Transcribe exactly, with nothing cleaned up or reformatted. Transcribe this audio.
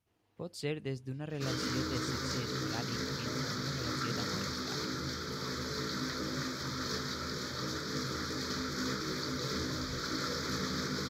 Pot ser des d'una relació de sexe esporàdic fins a una relació d'amor estable.